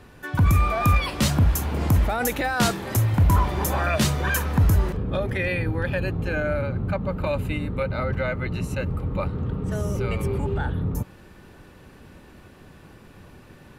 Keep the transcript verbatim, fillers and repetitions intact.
Found a cab. Okay, we're headed to Cup of Coffee, but our driver just said Kupa. So, so it's Kupa.